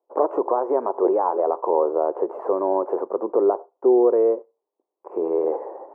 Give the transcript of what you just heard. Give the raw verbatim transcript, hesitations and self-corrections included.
approccio quasi amatoriale alla cosa, cioè ci sono, c'è soprattutto l'attore che